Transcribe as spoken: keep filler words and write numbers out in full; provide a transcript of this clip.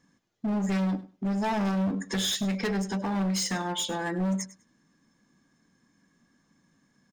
Mówię bywałem, gdyż niekiedy zdawało mi się, że nic